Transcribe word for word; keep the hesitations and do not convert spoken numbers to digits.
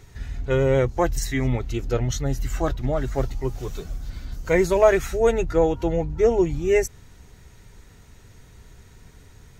Poate să fie un motiv, dar mașina este foarte moale, foarte plăcută. Ca izolare fonică, automobilul este